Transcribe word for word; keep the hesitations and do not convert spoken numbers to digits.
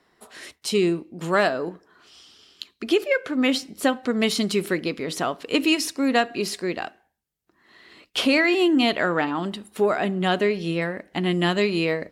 to grow. But give your permission, self permission to forgive yourself. If you screwed up, you screwed up. Carrying it around for another year and another year